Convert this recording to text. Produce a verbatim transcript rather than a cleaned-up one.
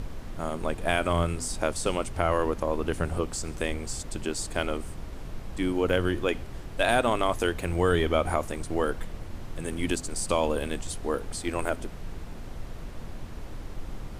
Um, like add-ons have so much power with all the different hooks and things to just kind of do whatever. Like the add-on author can worry about how things work, and then you just install it and it just works. You don't have to